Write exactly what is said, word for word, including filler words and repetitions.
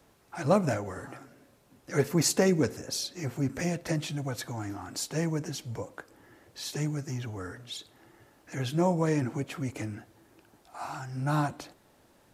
I love that word. If we stay with this, if we pay attention to what's going on, stay with this book, stay with these words, there's no way in which we can uh, not